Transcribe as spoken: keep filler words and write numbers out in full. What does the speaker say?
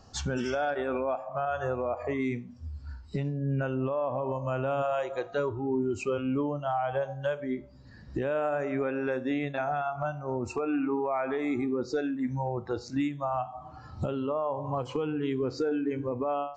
Bismillahirrahmanirrahim. Innallaha wa malaikatahu yusalluna 'alan nabi ya ayyuhalladzina amanu sallu 'alaihi wa sallimu taslima. Allahumma salli wa sallim wa barik